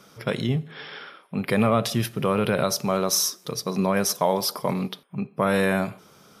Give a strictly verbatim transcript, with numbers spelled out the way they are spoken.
K I. Und generativ bedeutet ja erstmal, dass, dass was Neues rauskommt. Und bei